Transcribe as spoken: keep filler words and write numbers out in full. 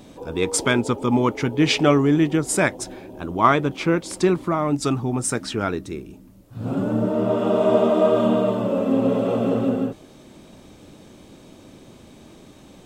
at the expense of the more traditional religious sects, and why the church still frowns on homosexuality.